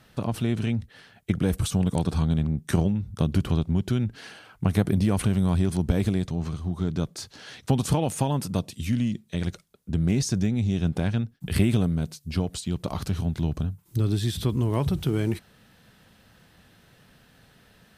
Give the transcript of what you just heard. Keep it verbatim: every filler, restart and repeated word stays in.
de aflevering. Ik blijf persoonlijk altijd hangen in Kron. Dat doet wat het moet doen. Maar ik heb in die aflevering wel heel veel bijgeleerd over hoe je dat... Ik vond het vooral opvallend dat jullie eigenlijk de meeste dingen hier intern regelen met jobs die op de achtergrond lopen. Hè. Dat is iets dat nog altijd te weinig